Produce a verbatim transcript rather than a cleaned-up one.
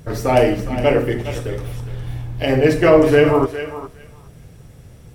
Say, you better fix your stuff. And this goes ever